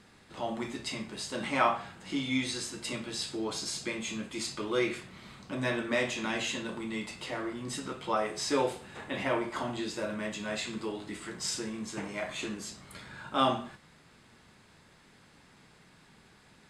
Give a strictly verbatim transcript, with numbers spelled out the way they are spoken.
poem with the tempest, and how he uses the tempest for suspension of disbelief and that imagination that we need to carry into the play itself, and how he conjures that imagination with all the different scenes and the actions. Um,